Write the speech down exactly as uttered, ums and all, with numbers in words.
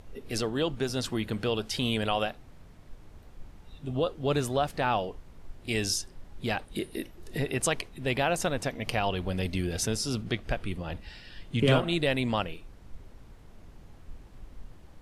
is a real business where you can build a team and all that. What what is left out is, yeah, it, it, it's like they got us on a technicality when they do this. And this is a big pet peeve of mine. You yeah. don't need any money.